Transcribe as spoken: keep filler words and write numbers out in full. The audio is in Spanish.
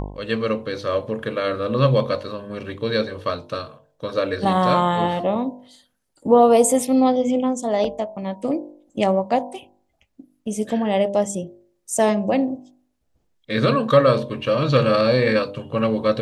Oye, pero pesado porque la verdad los aguacates son muy ricos y hacen falta con salecita. Uf. Claro. O a veces uno hace así una ensaladita con atún y aguacate. Y sí como la arepa así. Saben buenos. Eso nunca lo he escuchado, ensalada de atún con aguacate.